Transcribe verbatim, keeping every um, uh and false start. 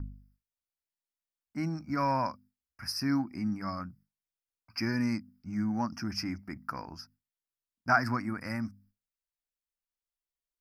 In your pursuit, in your journey, you want to achieve big goals. That is what you aim